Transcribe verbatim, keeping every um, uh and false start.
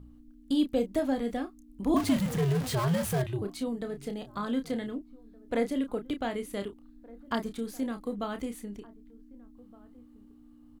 ఈ పెద్ద వరద భూచరిత్రలో చాలాసార్లు వచ్చి ఉండవచ్చనే ఆలోచనను ప్రజలు కొట్టిపారేశారు. అది చూసి నాకు బాధేసింది.